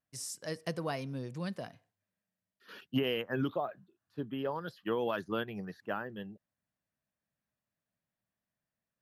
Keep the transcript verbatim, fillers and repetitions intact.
at the way he moved, weren't they? Yeah, and look, I, to be honest, you're always learning in this game, and